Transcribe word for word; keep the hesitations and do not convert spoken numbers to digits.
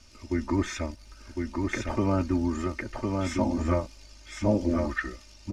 rue Gossin, rue Gossin, quatre-vingt-douze, quatre-vingt-douze, cent vingt, Montrouge.